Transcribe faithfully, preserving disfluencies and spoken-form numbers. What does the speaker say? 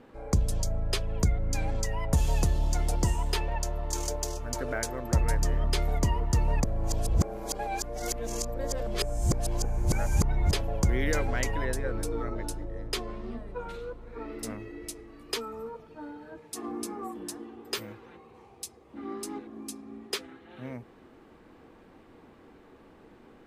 మంచి background blur అయింది. Video mic లేదు కదా దూరం పెట్టి.